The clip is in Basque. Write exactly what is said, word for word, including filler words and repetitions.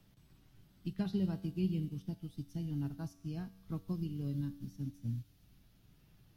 Ikasle bati gehien gustatu zitzaion argazkia krokodiloena izan zen.